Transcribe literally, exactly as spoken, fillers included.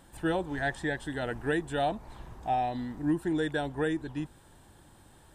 Thrilled. We actually actually got a great job. Um, roofing laid down great. The